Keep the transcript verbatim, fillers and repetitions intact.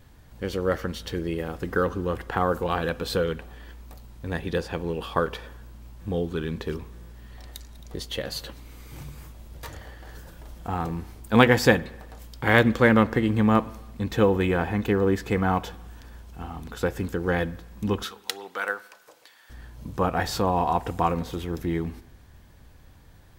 There's a reference to the uh, the Girl Who Loved Power Glide episode, and that he does have a little heart molded into his chest. Um, and like I said, I hadn't planned on picking him up until the uh, Henkei release came out, because um, I think the red looks a little better. But I saw Optibottom's review,